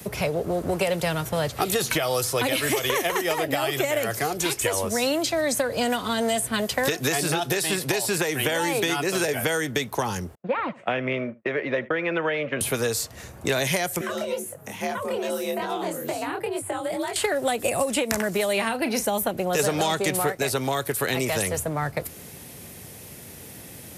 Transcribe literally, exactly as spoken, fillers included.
Okay, we'll, we'll, we'll get him down off the ledge. I'm just jealous, like everybody, every other guy no in kidding. America. I'm just Texas jealous. Rangers are in on this, Hunter. Th this is a, this is this is a very right. big this is a guys. very big crime. Yes. I mean, if they bring in the Rangers for this, you know, half a million, you, half a million dollars. This thing? How can you sell it unless you're like O J memorabilia? How could you sell something like that? There's a market for market? there's a market for anything. I guess there's a market.